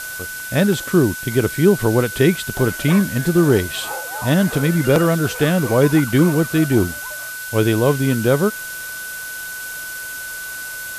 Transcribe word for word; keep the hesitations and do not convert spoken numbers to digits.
and his crew to get a feel for what it takes to put a team into the race, and to maybe better understand why they do what they do, why they love the endeavor,